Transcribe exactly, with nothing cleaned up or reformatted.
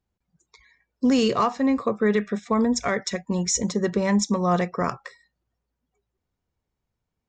Lee often incorporated performance art techniques into the band's melodic rock.